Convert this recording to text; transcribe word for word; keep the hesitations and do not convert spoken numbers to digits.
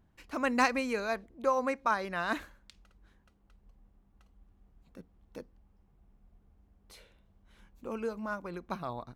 ถ้ามันได้ไม่เยอะโดไม่ไปนะแต่แต่โดเลือกมากไปหรือเปล่าอ่ะ